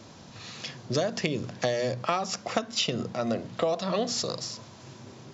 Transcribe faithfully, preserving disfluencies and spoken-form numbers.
That is, I asked questions and got answers.